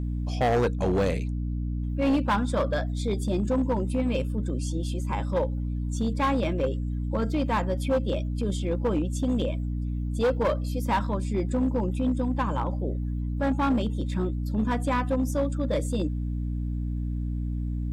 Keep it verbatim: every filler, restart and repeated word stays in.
haul it away。 位于榜首的是前中共军委副主席徐才厚，其渣言为：我最大的缺点就是过于清廉。结果徐才厚是中共军中大老虎，官方媒体称从他家中搜出的现